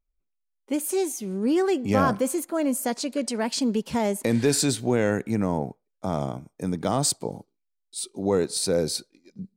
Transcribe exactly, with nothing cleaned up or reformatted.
This is really, yeah. Bob, this is going in such a good direction because... And this is where, you know, uh, in the gospel, where it says,